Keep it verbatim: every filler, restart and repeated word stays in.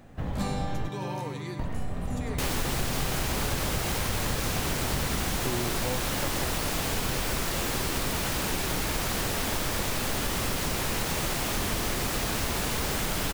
이거 이게 솔직히